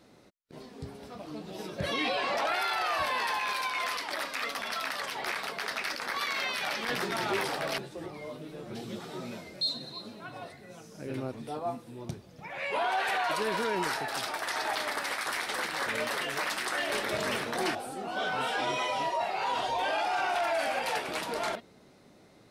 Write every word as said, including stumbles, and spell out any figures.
Davam.